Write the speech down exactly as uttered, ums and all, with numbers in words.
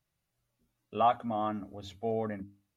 Lachmann was born in